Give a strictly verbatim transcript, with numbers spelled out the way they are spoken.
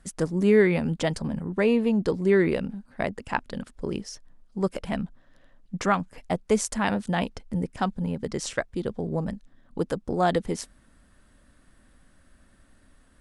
"It's delirium, gentlemen, raving delirium," cried the captain of police. "Look at him, drunk at this time of night in the company of a disreputable woman, with the blood of his